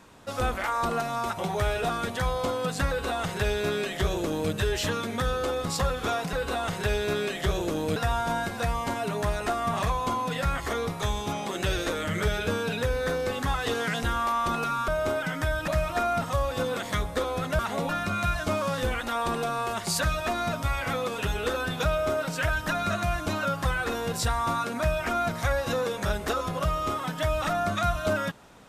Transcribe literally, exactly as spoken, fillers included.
بفعاله ولا جوز الأهل الجود شم صفة الأهل الجود لا ذال ولا هو يحق نعمل اللي ما يعناله نعمل ولا هو يحق نحو اللي ما يعناله سامعوا للفاز عدل انقطع لسان معك حيث من تبرع